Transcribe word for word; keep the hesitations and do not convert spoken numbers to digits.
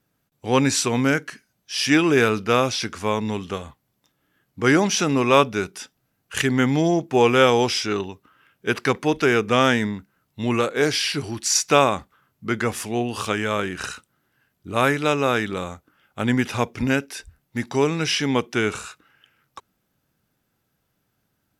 רוני סומק, שיר לילדה שכבר נולדה. ביום שנולדת, חיממו פועלי האושר את כפות הידיים מול האש שהוצתה בגפרור חייך. לילה לילה, אני מתהפנת מכל נשימתך,